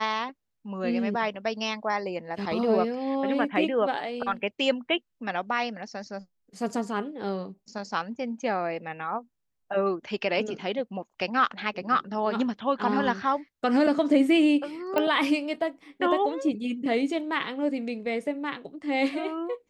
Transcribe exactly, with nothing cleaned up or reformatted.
mười cái máy Ừ. bay nó bay ngang qua liền là thấy được. Trời Nói chung là ơi, thấy thích được. Còn vậy. cái tiêm kích mà nó bay mà nó xoắn xoắn Xoắn xoắn xoắn. Ờ. xoắn xoắn trên trời mà nó, ừ thì cái đấy chỉ thấy được một cái ngọn hai cái ngọn thôi, nhưng Ngọ- mà thôi còn hơn là À, không. còn hơn là không thấy gì. Ừ, Còn lại người ta người ta đúng, cũng chỉ nhìn thấy trên mạng thôi, thì mình về xem mạng cũng thế. ừ